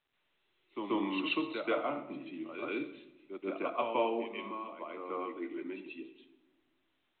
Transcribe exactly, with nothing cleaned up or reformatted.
Zum Schutz der Artenvielfalt wird der Abbau immer weiter reglementiert.